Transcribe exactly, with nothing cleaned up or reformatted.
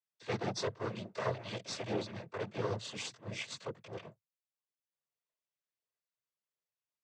следует заполнить давние серьезные пробелы в существующей структуре.